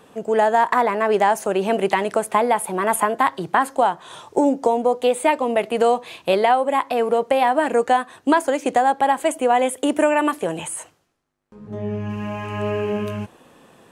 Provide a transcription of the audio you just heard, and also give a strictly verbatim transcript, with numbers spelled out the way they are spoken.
Vinculada a la Navidad, su origen británico está en la Semana Santa y Pascua, un combo que se ha convertido en la obra europea barroca más solicitada para festivales y programaciones.